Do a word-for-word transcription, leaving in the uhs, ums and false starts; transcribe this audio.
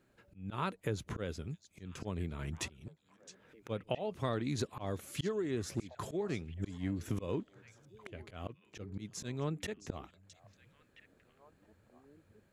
not as present in twenty nineteen, but all parties are furiously courting the youth vote. Check out Jagmeet Singh on TikTok.